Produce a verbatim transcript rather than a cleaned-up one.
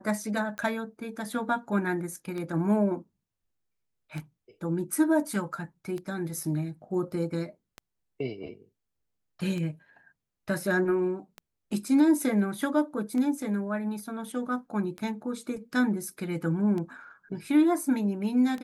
私が通っていた小学校なんですけれども、えっと、ミツバチを飼っていたんですね、校庭で。ええ、で、私、あの、一年生の、小学校一年生の終わりにその小学校に転校していったんですけれども、あの昼休みにみんなで